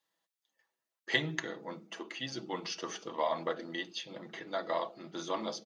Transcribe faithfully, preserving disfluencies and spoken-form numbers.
Pinke und türkise Buntstifte waren bei den Mädchen im Kindergarten besonders